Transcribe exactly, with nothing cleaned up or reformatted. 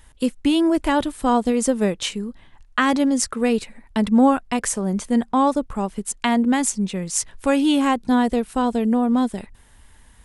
If being without a father is a virtue, Adam is greater and more excellent than all the prophets and messengers, for he had neither father nor mother.